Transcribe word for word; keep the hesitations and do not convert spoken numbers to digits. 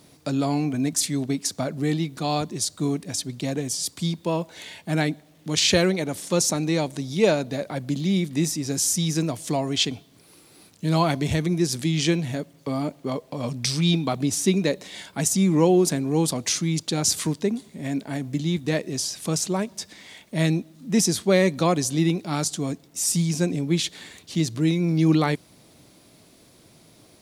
along the next few weeks, but really God is good as we gather as His people. And I was sharing at the first Sunday of the year that I believe this is a season of flourishing. You know, I've been having this vision, have, uh, a dream, I've been seeing that I see rows and rows of trees just fruiting, and I believe that is First Light. And this is where God is leading us to a season in which He is bringing new life.